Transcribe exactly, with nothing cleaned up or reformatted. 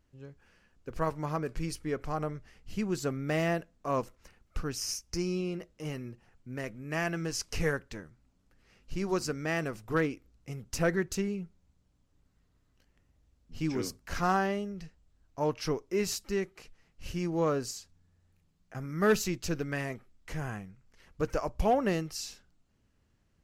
The Prophet Muhammad, peace be upon him, he was a man of pristine and magnanimous character. He was a man of great integrity. He True. was kind, altruistic. He was a mercy to the mankind. But the opponents,